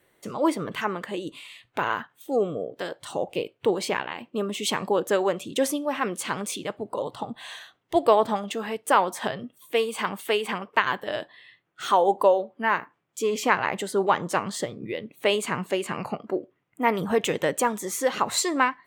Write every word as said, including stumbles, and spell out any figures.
怎么为什么他们可以把父母的头给剁下来？你有没有去想过这个问题？就是因为他们长期的不沟通，不沟通就会造成非常非常大的壕沟，那接下来就是万丈深渊，非常非常恐怖。那你会觉得这样子是好事吗？